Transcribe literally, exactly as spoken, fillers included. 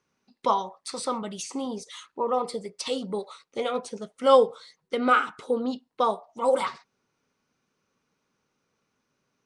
ball till somebody sneezed, rolled onto the table, then onto the floor. Then my poor meatball rolled out.